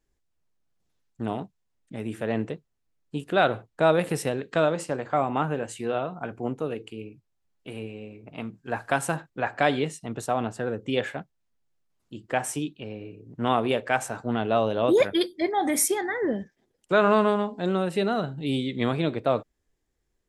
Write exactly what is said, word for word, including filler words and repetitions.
¿no? Es diferente. Y claro, cada vez que se, ale- cada vez se alejaba más de la ciudad al punto de que eh, en las casas, las calles empezaban a ser de tierra y casi eh, no había casas una al lado de la Y otra. él, él no decía nada. Claro, no, no, no, él no decía nada y me imagino que estaba